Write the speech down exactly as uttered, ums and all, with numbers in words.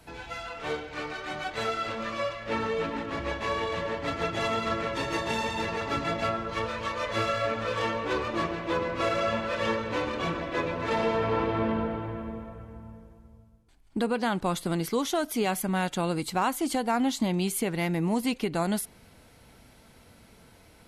Dobar dan, poštovani slušalci, ja sam Maja Čolović-Vasić, a današnja emisija Vreme muzike donosi